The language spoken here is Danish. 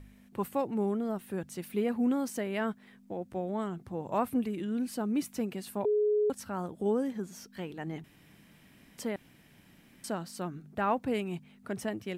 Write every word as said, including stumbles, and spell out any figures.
på få måneder ført til flere hundrede sager, hvor borgere på offentlige ydelser mistænkes for at overtræde rådighedsreglerne. Så som dagpenge, kontanthjælp